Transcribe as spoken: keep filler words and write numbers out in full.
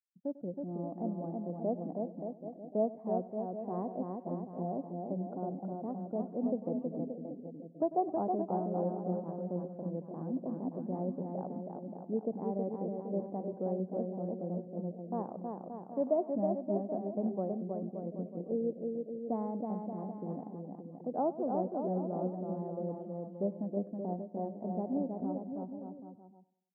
Personal and one for business. This helps track expenses, income, and taxes individually. We can auto-download transactions from your bank and categorize them. You can add a specific category for sources in its file. For business, there's invoicing features to create, send, and track payments. It also lets you log mileage, business expenses, and generate profit.